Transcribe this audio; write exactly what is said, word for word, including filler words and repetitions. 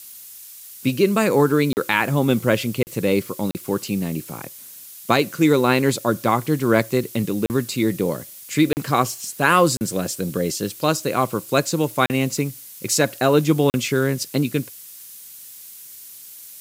Begin by ordering your at-home impression kit today for only fourteen ninety-five. Byte Clear aligners are doctor-directed and delivered to your door. Treatment costs thousands less than braces, plus they offer flexible financing, accept eligible insurance, and you can